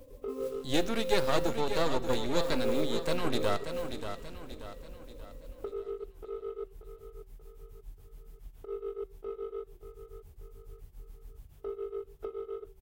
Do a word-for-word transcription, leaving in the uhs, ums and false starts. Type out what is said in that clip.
ಎದುರಿಗೆ ಹಾದು ಹೋದ ಒಬ್ಬ ಯುವಕನನ್ನು ಈತ ನೋಡಿದ ನೋಡಿದ ನೋಡಿದ